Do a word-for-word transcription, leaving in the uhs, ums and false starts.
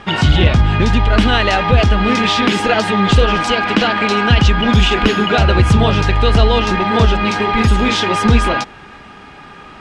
Люди прознали об этом и решили сразу уничтожить тех, кто так или иначе будущее предугадывать сможет, и кто заложит, быть может, не крупицу высшего смысла.